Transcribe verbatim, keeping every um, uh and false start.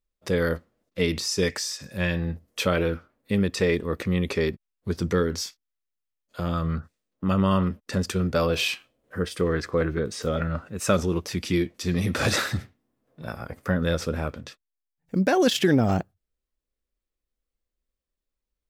they're age six and try to imitate or communicate with the birds. Um, my mom tends to embellish her stories quite a bit, so I don't know. It sounds a little too cute to me, but uh, apparently that's what happened. Embellished or not,